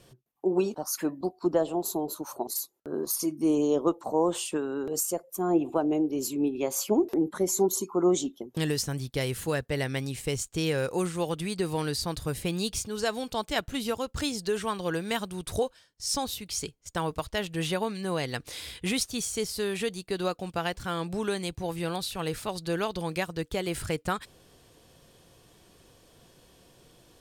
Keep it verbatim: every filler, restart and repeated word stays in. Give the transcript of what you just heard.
Oui, parce que beaucoup d'agents sont en souffrance. Euh, c'est des reproches, euh, certains y voient même des humiliations, une pression psychologique. Le syndicat F O appelle à manifester euh, aujourd'hui devant le centre Phoenix. Nous avons tenté à plusieurs reprises de joindre le maire d'Outreau sans succès. C'est un reportage de Jérôme Noël. Justice, c'est ce jeudi que doit comparaître un boulonnais pour violence sur les forces de l'ordre en gare de Calais-Frétin.